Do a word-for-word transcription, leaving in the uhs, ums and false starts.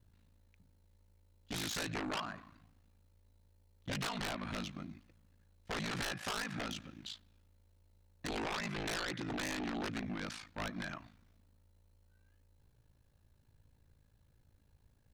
Jesus said, you're right. You don't have a husband, for you've had five husbands. You were not even married to the man you're living with right now.